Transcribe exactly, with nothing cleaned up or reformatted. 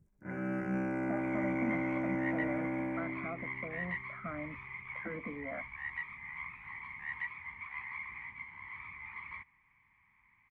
are how the soul times through the year.